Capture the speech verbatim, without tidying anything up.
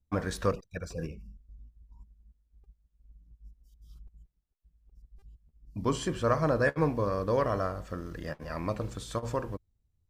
اعمل ريستارت كده سريع. بصي بصراحة أنا دايما بدور على في ال... يعني عامة في السفر